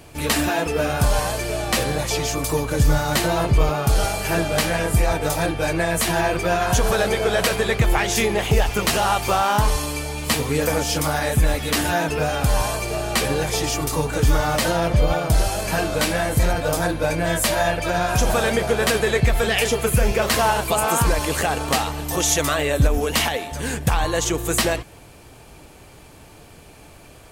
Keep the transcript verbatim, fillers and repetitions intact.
الخربة الحشيش والكوكاج مع ضربة، هالبنات زيادة هالبنات هربة، شوف لمي كل الأداد اللي كيف عايشين حياة الغابة. خويا خش معايا تلاقي الخربة الحشيش والكوكاج مع ضربة، هالبنات زيادة وهالبنات هربة، شوف لمي كل الأداد اللي كيف العيشوا في الزنقة الخاربة. وسط سناك الخربة خش معايا لو الحي، تعال شوف سناك